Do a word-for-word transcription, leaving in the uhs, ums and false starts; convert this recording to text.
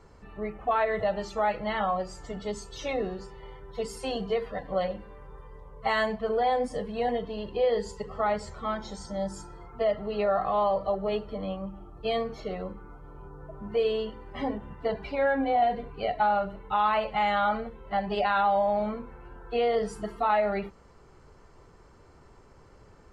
required of us right now is to just choose to see differently. And the lens of unity is the Christ consciousness that we are all awakening into. The, the pyramid of I am and the Aum is the fiery